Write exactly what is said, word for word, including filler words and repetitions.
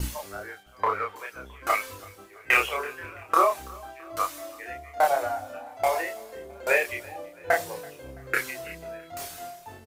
Por documentación. Pero sobre el blog, quiere que para la abre, a ver, requisitos.